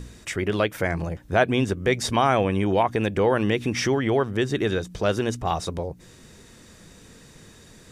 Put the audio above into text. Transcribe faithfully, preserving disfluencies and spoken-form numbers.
treated like family. That means a big smile when you walk in the door and making sure your visit is as pleasant as possible.